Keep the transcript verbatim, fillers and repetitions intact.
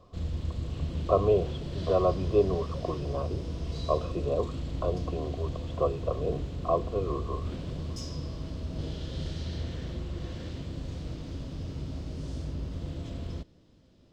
A més de l'evident ús culinari, els fideus han tingut històricament altres usos.